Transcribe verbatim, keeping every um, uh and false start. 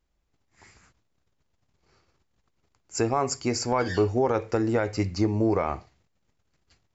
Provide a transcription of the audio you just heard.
цыганские свадьбы город тольятти демура